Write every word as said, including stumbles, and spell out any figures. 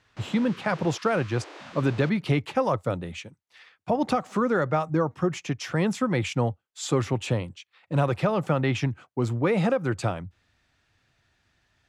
the human capital strategist of the W K Kellogg Foundation. Paul will talk further about their approach to transformational social change and how the Kellogg Foundation was way ahead of their time